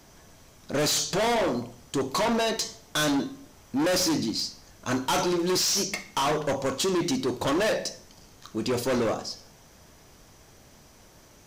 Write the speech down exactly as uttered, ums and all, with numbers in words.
respond to comment and messages, and actively seek out opportunity to connect with your followers.